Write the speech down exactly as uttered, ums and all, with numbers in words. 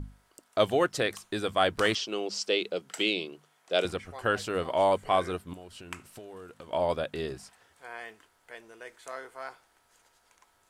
A vortex is a vibrational state of being that is a precursor of all positive motion forward of all that is. And bend the legs over.